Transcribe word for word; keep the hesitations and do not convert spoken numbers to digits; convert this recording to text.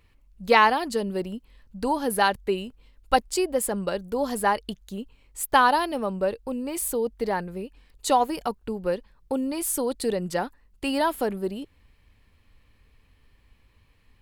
ਗਿਆਰਾਂ ਜਨਵਰੀ ਦੋ ਹਜ਼ਾਰ ਤੇਈ, ਪੱਚੀ ਦਸੰਬਰ ਦੋ ਹਜ਼ਾਰ ਇੱਕੀ, ਸਤਾਰਾਂ ਨਵੰਬਰ ਉੱਨੀ ਸੌ ਤਰਿਅਨਵੇਂ, ਚੌਵੀਂ ਅਕਤੂਬਰ ਉੱਨੀ ਸੌ ਚੁਰੰਜਾ, ਤੇਰਾਂ ਫ਼ਰਵਰੀ